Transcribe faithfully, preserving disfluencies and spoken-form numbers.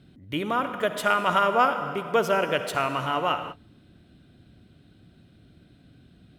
डिमार्ट् गच्छामः वा बिग् बज़ार् गच्छामः वा?